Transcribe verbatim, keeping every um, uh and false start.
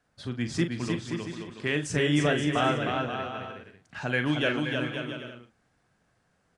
sus discípulos que él se iba al Padre. Aleluya, aleluya, aleluya.